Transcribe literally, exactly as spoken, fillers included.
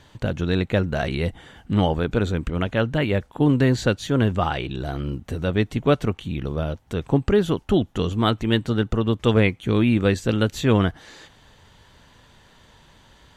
delle caldaie nuove, per esempio una caldaia a condensazione Vaillant da ventiquattro chilowatt, compreso tutto, smaltimento del prodotto vecchio, I V A, installazione.